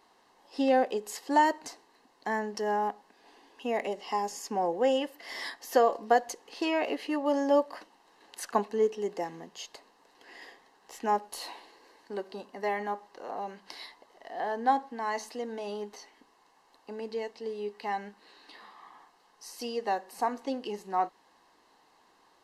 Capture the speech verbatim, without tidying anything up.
Here it's flat, and uh, here it has small wave. So, but here, if you will look, it's completely damaged. It's not looking, they're not um, uh, not nicely made. Immediately you can see that something is not